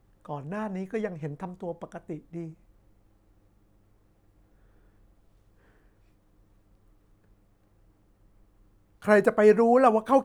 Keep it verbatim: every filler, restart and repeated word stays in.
ก่อนหน้านี้ก็ยังเห็นทำตัวปกติดีใครจะไปรู้ล่ะว่าเขา